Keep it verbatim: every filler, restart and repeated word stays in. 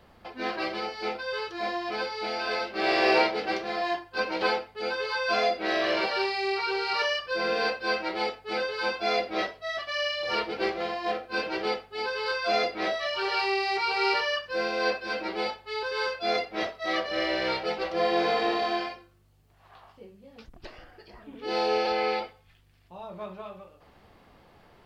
C'est bien. Ah, va, va, va.